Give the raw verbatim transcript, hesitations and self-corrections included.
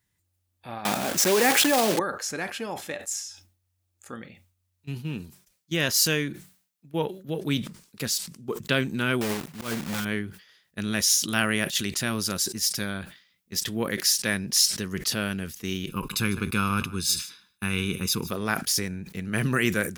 Uh, so it actually all works. It actually all fits for me. Mm-hmm. Yeah. So what what we I guess don't know or won't know unless Larry actually tells us is to is to what extent the return of the October Guard was a, a sort of a lapse in, in memory that